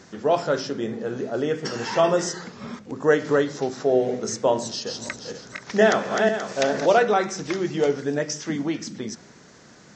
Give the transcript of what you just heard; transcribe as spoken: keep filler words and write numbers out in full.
Bracha should be an aliyah for the neshamas. We're great grateful for the sponsorship. Now, uh, what I'd like to do with you over the next three weeks, please.